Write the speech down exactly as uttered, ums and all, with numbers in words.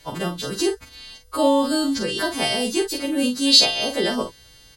cộng đồng tổ chức. Cô Hương Thủy có thể giúp cho Khánh Nguyên chia sẻ về lễ hội